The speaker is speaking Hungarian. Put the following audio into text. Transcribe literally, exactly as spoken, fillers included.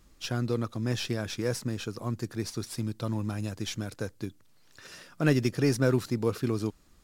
Sándornak a Messiási eszme és az Antikrisztus című tanulmányát ismertettük. A negyedik részben Ruf Tibor filozóf